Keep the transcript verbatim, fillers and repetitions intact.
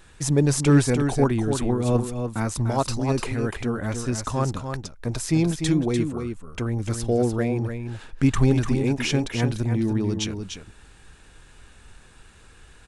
These ministers and courtiers were of as motley a character as his conduct, and seemed to waver during this whole reign between the ancient and the new religion.